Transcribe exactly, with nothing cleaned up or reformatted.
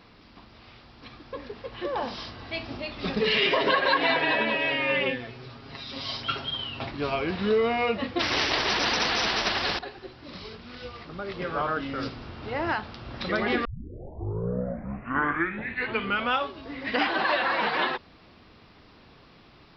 Take some pictures. Yeah, Adrian! Somebody give her a hard shirt. Yeah. Somebody give her... Did you get the memo?